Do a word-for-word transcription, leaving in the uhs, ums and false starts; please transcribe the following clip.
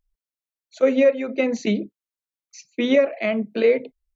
So here you can see sphere and plate.